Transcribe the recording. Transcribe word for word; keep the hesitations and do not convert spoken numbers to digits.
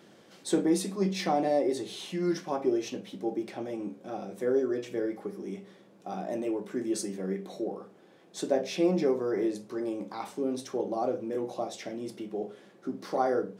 So basically, China is a huge population of people becoming uh, very rich very quickly, uh, and they were previously very poor. So that changeover is bringing affluence to a lot of middle-class Chinese people who prior